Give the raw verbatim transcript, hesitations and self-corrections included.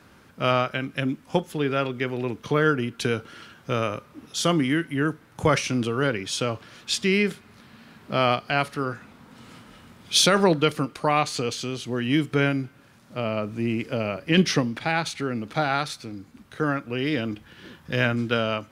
uh, and, and hopefully that'll give a little clarity to uh, some of your, your questions already. So, Steve, uh, after several different processes where you've been uh, the uh, interim pastor in the past and currently, and, and uh,